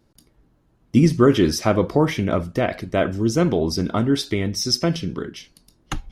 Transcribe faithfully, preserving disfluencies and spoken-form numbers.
These bridges have a portion of deck that resembles an underspanned suspension bridge.